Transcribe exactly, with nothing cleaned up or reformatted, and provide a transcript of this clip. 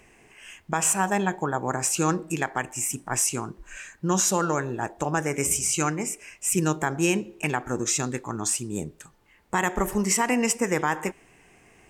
basada en la colaboración y la participación, no solo en la toma de decisiones, sino también en la producción de conocimiento. Para profundizar en este debate,